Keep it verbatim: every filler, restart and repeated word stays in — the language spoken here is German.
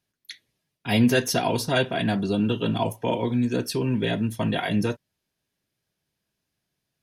Einsätze außerhalb einer besonderen Aufbauorganisation werden von der Einsatz